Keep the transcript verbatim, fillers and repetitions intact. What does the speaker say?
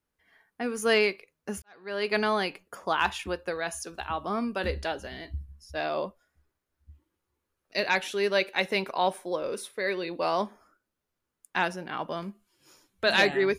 I was like, is that really gonna like clash with the rest of the album? But it doesn't. So it actually, like, I think all flows fairly well as an album. But yeah. I agree with